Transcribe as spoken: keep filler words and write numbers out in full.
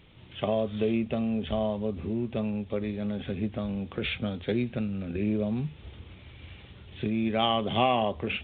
साद्वैतं सावधूतं परिजनसहितं कृष्ण चैतन्य देवं श्री राधा कृष्ण